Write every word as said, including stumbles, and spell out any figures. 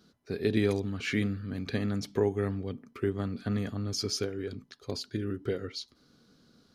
The ideal machine maintenance program would prevent any unnecessary and costly repairs.